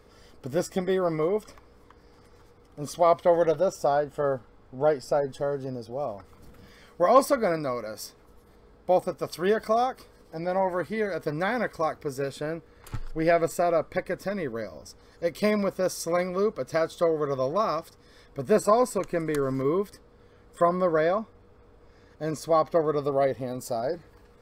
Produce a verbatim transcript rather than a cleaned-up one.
But this can be removed and swapped over to this side for right side charging as well. We're also going to notice both at the three o'clock and then over here at the nine o'clock position, we have a set of Picatinny rails. It came with this sling loop attached over to the left, but this also can be removed from the rail and swapped over to the right hand side.